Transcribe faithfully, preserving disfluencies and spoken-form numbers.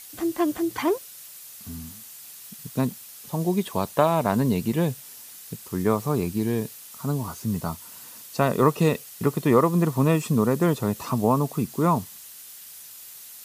팡팡팡팡? 음. 그러니까 선곡이 좋았다라는 얘기를 돌려서 얘기를 하는 것 같습니다. 자, 이렇게 이렇게 또 여러분들이 보내주신 노래들 저희 다 모아놓고 있고요.